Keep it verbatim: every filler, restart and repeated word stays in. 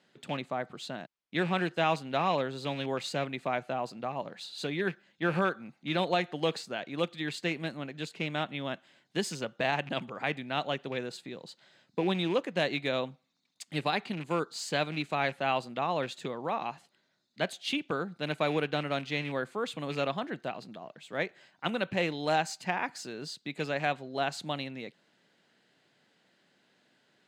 twenty-five percent. Your one hundred thousand dollars is only worth seventy-five thousand dollars. So you're you're hurting. You don't like the looks of that. You looked at your statement when it just came out and you went, this is a bad number. I do not like the way this feels. But when you look at that, you go, if I convert seventy-five thousand dollars to a Roth, that's cheaper than if I would have done it on January first when it was at one hundred thousand dollars, right? I'm going to pay less taxes because I have less money in the account.